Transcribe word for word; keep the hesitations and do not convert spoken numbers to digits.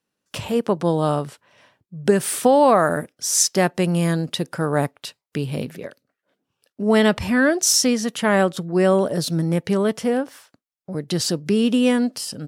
capable of before stepping in to correct behavior. When a parent sees a child's will as manipulative or disobedient, and